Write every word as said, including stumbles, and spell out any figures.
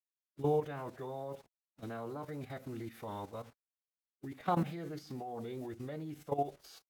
Lord our God and our loving Heavenly Father, we come here this morning with many thoughts